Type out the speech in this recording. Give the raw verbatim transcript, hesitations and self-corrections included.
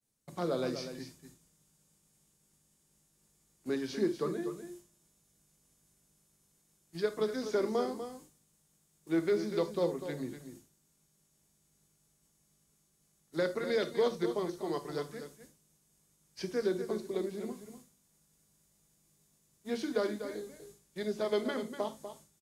pas la laïcité. Mais je suis étonné. J'ai prêté serment le vingt-six octobre deux mille. Les premières grosses dépenses qu'on m'a présentées, c'était les dépenses pour les musulmans. Je suis arrivé, je ne savais même pas